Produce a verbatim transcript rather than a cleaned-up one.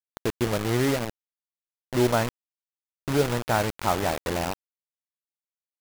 แต่จริงวันนี้หรือยังดูไหมเรื่องนั้นกลายเป็นข่าวใหญ่ไปแล้ว